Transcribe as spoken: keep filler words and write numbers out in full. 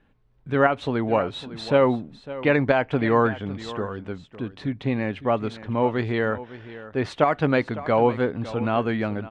There absolutely there was. Absolutely so, was. So, getting back to the origin to the story, origin the, story, the two teenage two brothers teenage come over here. Over here. They start to make they a go of it, and so now they're young adults.